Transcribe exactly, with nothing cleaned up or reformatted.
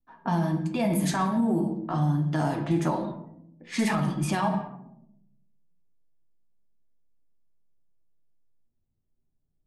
嗯、呃电子商务嗯、呃的这种市场营销。